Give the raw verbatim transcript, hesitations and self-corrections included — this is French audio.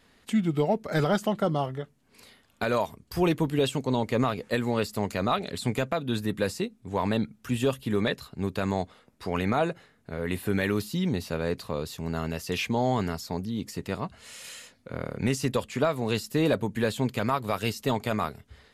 Sud d'Europe, elles restent en Camargue. Alors, pour les populations qu'on a en Camargue, elles vont rester en Camargue. Elles sont capables de se déplacer, voire même plusieurs kilomètres, notamment pour les mâles, euh, les femelles aussi, mais ça va être euh, si on a un assèchement, un incendie, et cetera. Euh, mais ces tortues-là vont rester, la population de Camargue va rester en Camargue.